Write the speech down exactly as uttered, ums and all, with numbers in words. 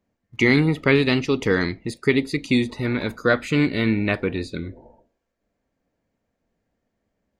During his presidential term, his critics accused him of corruption and nepotism.